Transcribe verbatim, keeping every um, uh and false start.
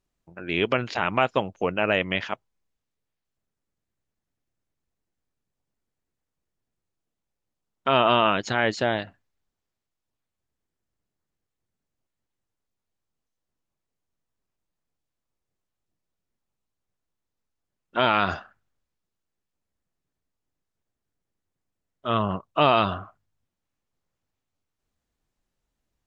หรือมันสามารถส่งผลอะไรไหมครับอ่าอ่าใช่ใช่อ่าอ่าอ่า